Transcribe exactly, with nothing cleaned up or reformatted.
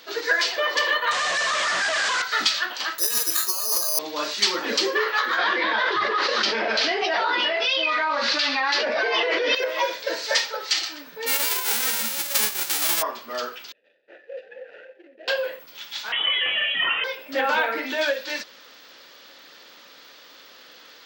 This is slow-mo what you were doing. This is the best four-dollar thing I ever had. Arms, Bert. No, I can do it this